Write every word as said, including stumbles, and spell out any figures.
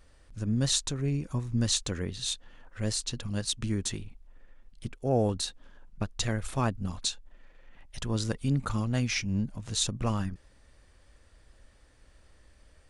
The mystery of mysteries rested on its beauty. It awed, but terrified not. It was the incarnation of the sublime.